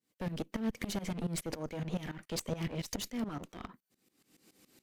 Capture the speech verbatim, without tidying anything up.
pönkittävät kyseisen instituution hierarkkista järjestystä ja valtaa.